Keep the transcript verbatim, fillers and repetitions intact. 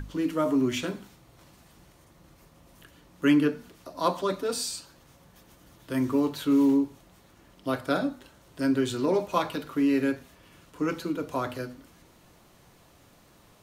complete revolution. Bring it up like this, then go through like that. Then there's a little pocket created, put it through the pocket,